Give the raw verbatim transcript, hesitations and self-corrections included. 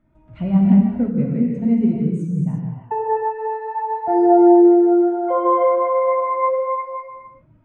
다양한 프로그램을 전해드리고 있습니다.